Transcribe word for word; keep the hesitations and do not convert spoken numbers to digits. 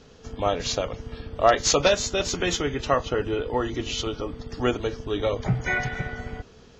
minor seven. All right, so that's that's the basic way guitar player do it, or you could just rhythmically go.